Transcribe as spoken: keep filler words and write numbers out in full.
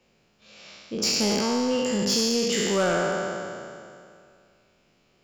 It can only continue to grow.